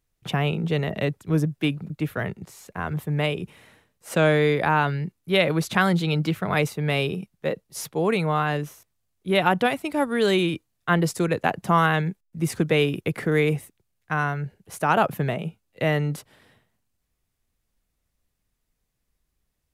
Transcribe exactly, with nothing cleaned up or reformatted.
change, and it, it was a big difference um, for me. So, um, yeah, it was challenging in different ways for me. But sporting-wise, yeah, I don't think I really understood at that time this could be a career um, startup for me. And